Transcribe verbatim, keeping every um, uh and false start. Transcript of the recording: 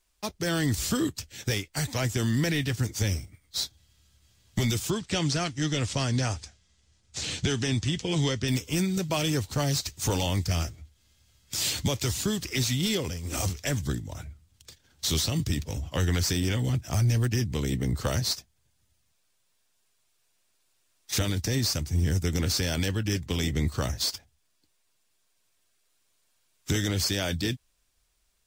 not bearing fruit. They act like they're many different things. When the fruit comes out, you're going to find out. There have been people who have been in the body of Christ for a long time, but the fruit is yielding of everyone. So some people are going to say, you know what? I never did believe in Christ. Trying to tell you something here. They're going to say, I never did believe in Christ. They're going to say, I did